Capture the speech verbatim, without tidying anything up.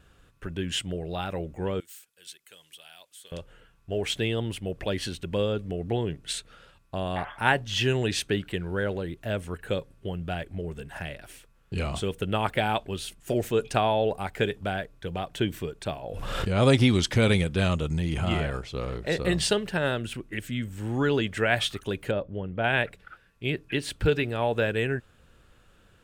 produce more lateral growth as it comes out. So more stems, more places to bud, more blooms. Uh, I generally speaking rarely ever cut one back more than half. Yeah. So if the knockout was four foot tall, I cut it back to about two foot tall. Yeah, I think he was cutting it down to knee high yeah. or so, and, so. And sometimes if you've really drastically cut one back, it, it's putting all that energy